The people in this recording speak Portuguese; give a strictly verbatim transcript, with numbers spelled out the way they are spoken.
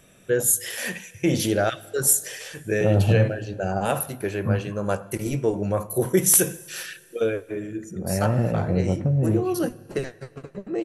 E girafas, né? A gente já Aham. imagina a África, já imagina uma tribo, alguma coisa. Mas um É, safari aí, exatamente. curioso, realmente.